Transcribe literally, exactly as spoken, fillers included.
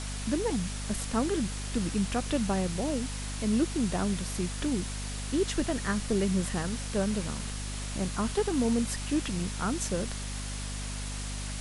The men, astounded to be interrupted by a boy, and looking down to see two, each with an apple in his hands, turned around, and after a moment's scrutiny answered,